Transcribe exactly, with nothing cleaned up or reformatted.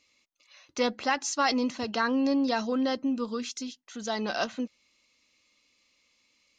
Der Platz war in den vergangenen Jahrhunderten berüchtigt für seine öffentlichen